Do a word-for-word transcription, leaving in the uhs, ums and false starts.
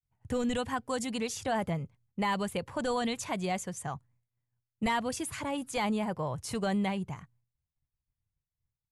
돈으로 바꿔주기를 싫어하던 나봇의 포도원을 차지하소서. 나봇이 살아있지 아니하고 죽었나이다.